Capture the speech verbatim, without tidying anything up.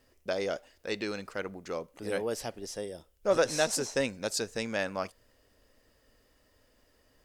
They uh, they do an incredible job. Because they're know? always happy to see you. No, that, and that's the thing. That's the thing, man. Like,